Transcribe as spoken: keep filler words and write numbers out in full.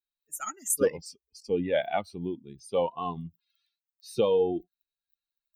honestly. So, so yeah, absolutely. So, um, so